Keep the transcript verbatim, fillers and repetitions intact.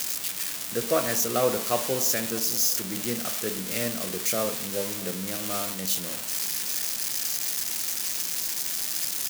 The court has allowed the couple's sentences to begin after the end of the trial involving the Myanmar national.